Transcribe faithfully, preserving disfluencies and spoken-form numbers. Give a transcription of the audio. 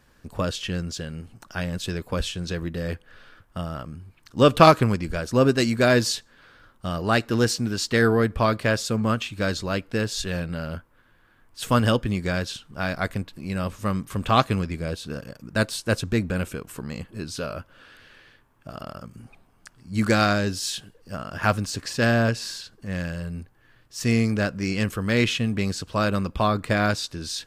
questions, and I answer their questions every day. Um, love talking with you guys. Love it that you guys uh, like to listen to the Steroid Podcast so much. You guys like this, and uh, it's fun helping you guys. I, I can, you know, from, from talking with you guys, uh, that's that's a big benefit for me, is uh, um, you guys uh, having success and seeing that the information being supplied on the podcast is